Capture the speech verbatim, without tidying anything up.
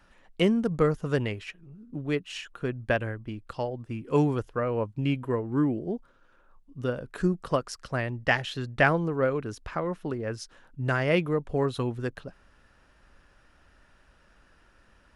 In The Birth of a Nation, which could better be called the overthrow of Negro rule, the Ku Klux Klan dashes down the road as powerfully as Niagara pours over the cliff.